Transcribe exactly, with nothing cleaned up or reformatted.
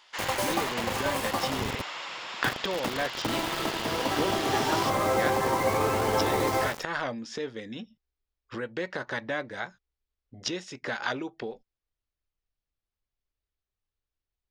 Niyo Uganda tie Kato Laki Jerry Kataha Museveni Rebecca Kadaga Jessica Alupo